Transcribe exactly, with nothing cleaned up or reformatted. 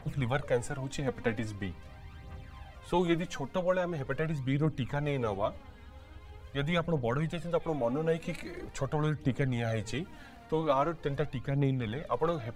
Liver cancer होची hepatitis B. सो यदि छोट बड़े आम हेपेटाइटिस बी रो टीका नहीं नवा, यदि आप बड़ हो जाए आप मन ना कि छोट बड़े टीका निया तो यार तीन टीका नहीं नेले आप